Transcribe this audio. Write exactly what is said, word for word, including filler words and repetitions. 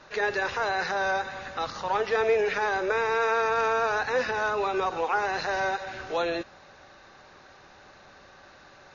دحاها أخرج منها ماءها ومرعاها